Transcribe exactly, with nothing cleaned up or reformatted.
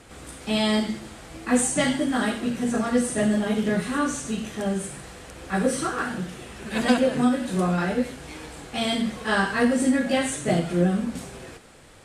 And I spent the night because I wanted to spend the night at her house because I was high and I didn't want to drive. And uh, I was in her guest bedroom.